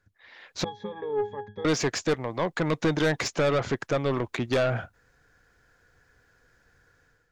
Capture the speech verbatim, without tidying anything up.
son solo factores externos, ¿no? Que no tendrían que estar afectando lo que ya